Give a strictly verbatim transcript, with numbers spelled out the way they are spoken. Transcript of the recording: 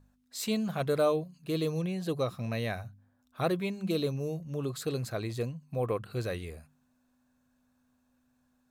चीन हादोराव गेलेमुनि जौगाखांनाया हार्बिन गेलेमु मुलुगसोलोंसालिजों मदद होजायो।